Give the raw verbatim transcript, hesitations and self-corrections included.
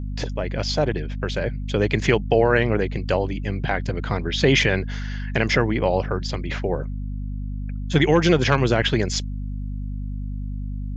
like a sedative per se. So they can feel boring or they can dull the impact of a conversation. And I'm sure we've all heard some before. So the origin of the term was actually in